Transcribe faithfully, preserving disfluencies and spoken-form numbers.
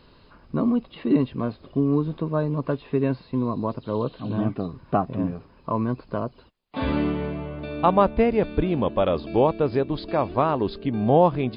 Não muito diferente, mas com o uso tu vai notar a diferença assim de uma bota para outra. Aumenta, né? O tato é, mesmo. Aumenta o tato. A matéria-prima para as botas é dos cavalos que morrem de